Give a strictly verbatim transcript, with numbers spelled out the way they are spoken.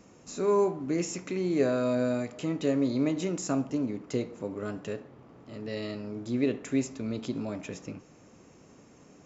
So basically uh, can you tell me, imagine something you take for granted and then give it a twist to make it more interesting.